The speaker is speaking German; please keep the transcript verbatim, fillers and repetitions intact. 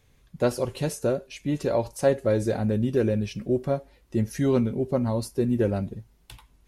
Das Orchester spielte auch zeitweise an der Niederländischen Oper, dem führenden Opernhaus der Niederlande.